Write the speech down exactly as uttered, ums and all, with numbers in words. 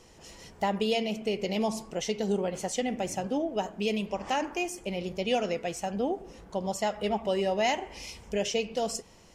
También este, tenemos proyectos de urbanización en Paysandú, bien importantes, en el interior de Paysandú, como se ha, hemos podido ver, proyectos